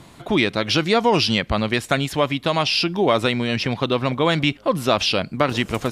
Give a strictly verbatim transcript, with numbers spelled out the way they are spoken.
Brakuje także w Jaworznie. Panowie Stanisław i Tomasz Szyguła zajmują się hodowlą gołębi od zawsze, bardziej profesjonalnie.